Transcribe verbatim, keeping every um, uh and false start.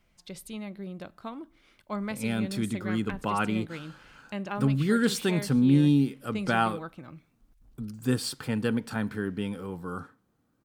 justina green dot com or message and me on to Instagram a degree, the body. And I'll the make weirdest sure to thing to me about this pandemic time period being over